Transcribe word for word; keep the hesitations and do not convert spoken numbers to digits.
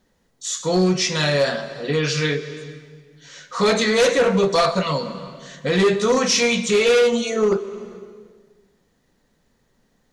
скучная лежит. Хоть ветер бы пахнул летучей тенью